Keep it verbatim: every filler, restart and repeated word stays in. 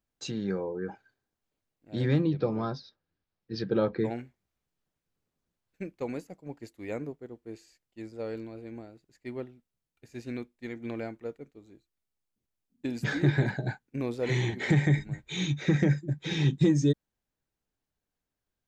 Sí, obvio. A Y ver, ven y llamémoslo. Tomás, ese pelado que, Tom. Tom está como que estudiando, pero pues quién sabe, él no hace más. Es que igual, este sí no tiene, no le dan plata, entonces él estudia y pues no sale porque pues está el man. ¿En serio?